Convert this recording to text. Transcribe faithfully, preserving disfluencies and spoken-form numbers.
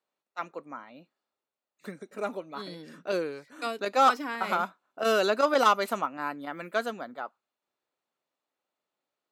ตามกฎหมายตามกฎหมายเออแล้วก็ใช่เออแล้วก็เวลาไปสมัครงานเงี้ยมันก็จะเหมือนกับ